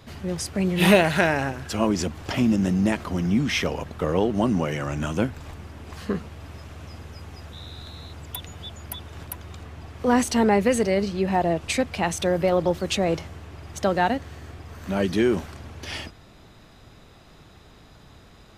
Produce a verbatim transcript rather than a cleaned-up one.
You'll sprain your neck. It's always a pain in the neck when you show up, girl, one way or another. Last time I visited, you had a tripcaster available for trade. Still got it? I do.